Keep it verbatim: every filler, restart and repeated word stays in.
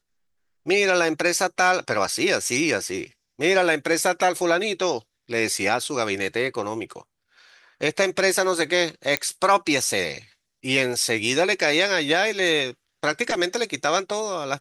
Mira la empresa tal, pero así, así, así. Mira la empresa tal, fulanito, le decía a su gabinete económico. Esta empresa no sé qué, exprópiese. Y enseguida le caían allá y le prácticamente le quitaban todo a las